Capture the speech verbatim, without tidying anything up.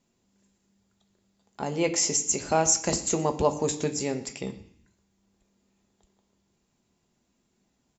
алексис техас костюма плохой студентки